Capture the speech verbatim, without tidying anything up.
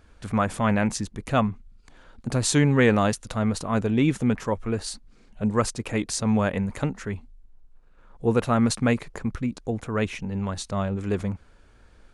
of my finances become, that I soon realised that I must either leave the metropolis and rusticate somewhere in the country, or that I must make a complete alteration in my style of living.